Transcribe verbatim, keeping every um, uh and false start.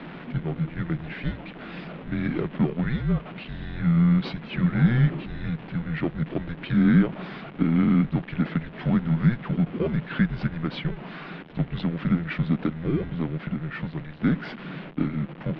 qui est dans des lieux magnifiques, mais un peu en ruine, qui euh, s'est tiolé, qui était obligé de prendre des pierres, euh, donc il a fallu tout rénover, tout reprendre et créer des animations. Donc nous avons fait la même chose à Talmont, nous avons fait la même chose dans l'Index, euh, pour